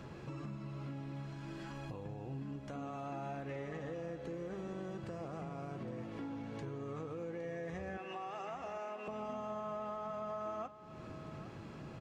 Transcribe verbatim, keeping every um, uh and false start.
Om tare tu tare tu re